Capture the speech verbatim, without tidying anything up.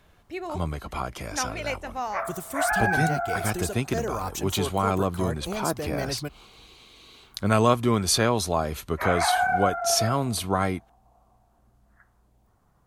People, I'm gonna make a podcast out of that one. For the first time but in then decades, I got to thinking about it, which is why I love doing this podcast. And I love doing the sales life because what sounds right